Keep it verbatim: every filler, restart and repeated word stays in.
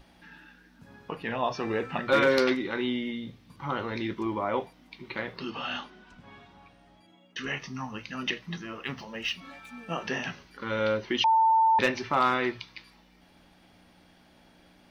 Okay, well, that's a weird pancake. Uh, I need, apparently I need a blue vial. Okay. Blue vial. To react normally, no inject into the inflammation. Oh, damn. Uh, three sh identified.